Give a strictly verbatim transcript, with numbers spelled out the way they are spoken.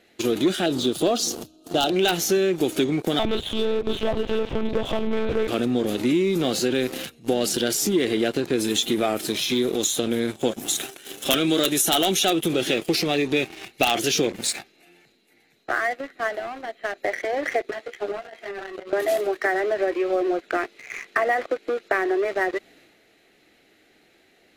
رادیو خلیج فارس در این لحظه گفتگو میکنم به صورت تلفنی با خانم ریحانه مرادی، ناظر بازرسی هیئت پزشکی و ارتشی استان هرمزگان. خانم مرادی سلام، شبتون بخیر، خوش اومدید به ورزش هرمزگان. عرض سلام و شب بخیر خدمت شما و شنوندگان محترم رادیو هرمزگان، علل خصوص برنامه ورزش